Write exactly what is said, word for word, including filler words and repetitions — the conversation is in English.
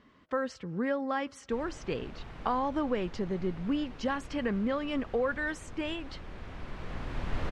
First real-life store stage, all the way to the did we just hit a million orders stage?